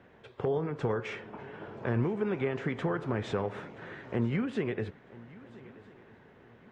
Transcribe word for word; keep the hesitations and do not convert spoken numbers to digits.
pulling the torch and moving the gantry towards myself and using it as